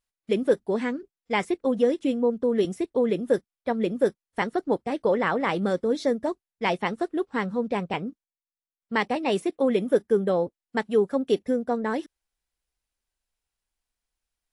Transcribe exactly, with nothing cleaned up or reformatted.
Lĩnh vực của hắn là Xích U giới chuyên môn tu luyện Xích U lĩnh vực, trong lĩnh vực, phản phất một cái cổ lão lại mờ tối sơn cốc, lại phản phất lúc hoàng hôn tràn cảnh. Mà cái này Xích U lĩnh vực cường độ, mặc dù không kịp Thương Con nói